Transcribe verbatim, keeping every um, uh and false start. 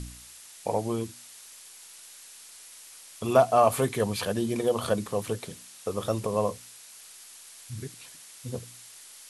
عبيط. لا آه، افريقيا مش خليج، اللي جاب الخليج في افريقيا. انت دخلت غلط.